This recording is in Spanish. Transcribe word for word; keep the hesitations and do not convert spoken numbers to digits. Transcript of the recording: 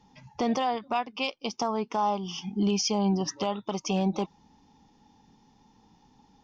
Dentro del parque está ubicado el Liceo Industrial Presidente Perón.